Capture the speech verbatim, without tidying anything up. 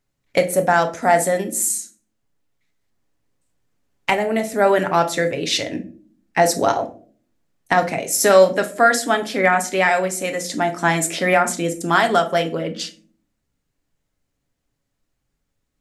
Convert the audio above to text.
It's about presence. And I'm going to throw in observation as well. Okay, so the first one, curiosity, I always say this to my clients, curiosity is my love language.